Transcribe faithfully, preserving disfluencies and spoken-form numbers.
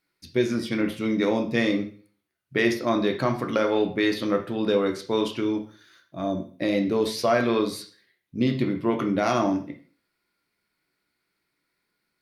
business units doing their own thing based on their comfort level, based on the tool they were exposed to. Um, and those silos need to be broken down